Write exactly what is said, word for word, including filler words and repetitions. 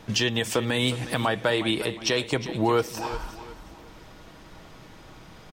Virginia for me and my baby at Jacob Worth.